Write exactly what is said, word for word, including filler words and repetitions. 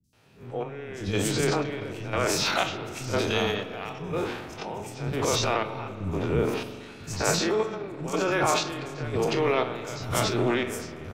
어, 이제 유세사들이 나가기 시작하고 기자재 앞으로는 더 비싸질 것이다라고 하는 분들은 자, 지금 원자재 값이 굉장히 높게 올라가니까 가격을 올리는